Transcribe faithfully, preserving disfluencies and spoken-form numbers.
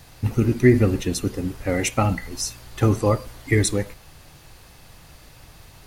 Included three villages within the parish boundaries: Towthorpe, Earswick.